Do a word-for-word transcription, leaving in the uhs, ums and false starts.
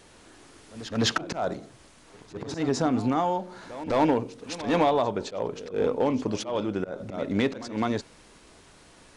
Mandeškari. Poslanik sam znao da ono što njemu Allah obećao, što je on podučavao ljude da, da imetak samo manje